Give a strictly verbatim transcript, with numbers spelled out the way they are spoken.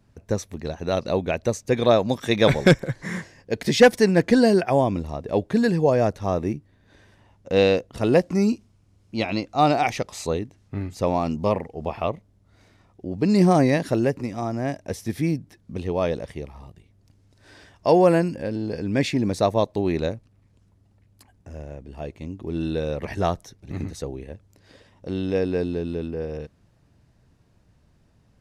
تسبق الأحداث أو قاعد تقرأ مخي قبل. اكتشفت إن كل العوامل هذه أو كل الهوايات هذه أه خلتني يعني أنا أعشق الصيد م. سواء بر وبحر، وبالنهاية خلتني أنا أستفيد بالهواية الأخيرة هذه. أولا المشي لمسافات طويلة أه بالهايكينج والرحلات اللي كنت أسويها، ال ال ال ال